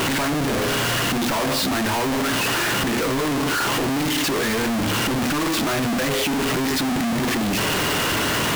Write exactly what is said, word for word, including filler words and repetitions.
Gemeinde und salz mein Haupt mit Öl, um mich zu ehren, und würz meinen Becher bis zum Überfließen.